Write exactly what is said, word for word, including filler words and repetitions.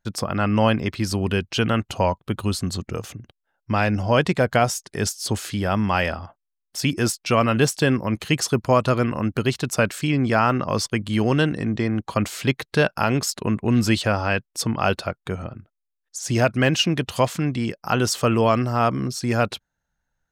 zu einer neuen Episode Gin and Talk begrüßen zu dürfen. Mein heutiger Gast ist Sophia Meyer. Sie ist Journalistin und Kriegsreporterin und berichtet seit vielen Jahren aus Regionen, in denen Konflikte, Angst und Unsicherheit zum Alltag gehören. Sie hat Menschen getroffen, die alles verloren haben. Sie hat